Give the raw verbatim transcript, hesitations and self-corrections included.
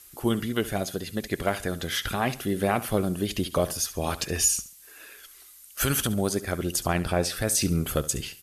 coolen Bibelvers für dich mitgebracht, der unterstreicht, wie wertvoll und wichtig Gottes Wort ist. fünfter Mose Kapitel zweiunddreißig, Vers siebenundvierzig.